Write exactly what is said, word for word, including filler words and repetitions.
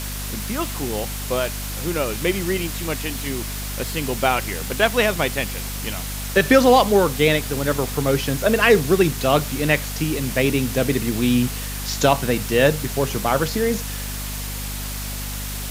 It feels cool, but who knows? Maybe reading too much into a single bout here, but definitely has my attention, you know. It feels a lot more organic than whenever promotions. I mean, I really dug the N X T invading W W E stuff that they did before Survivor Series.